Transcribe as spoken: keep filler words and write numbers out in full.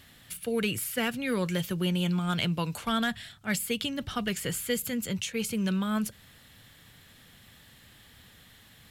forty-seven-year-old Lithuanian man in Buncrana are seeking the public's assistance in tracing the man's